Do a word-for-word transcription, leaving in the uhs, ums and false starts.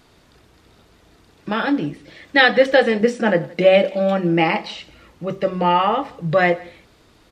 My undies. Now this doesn't, this is not a dead on match with the mauve, but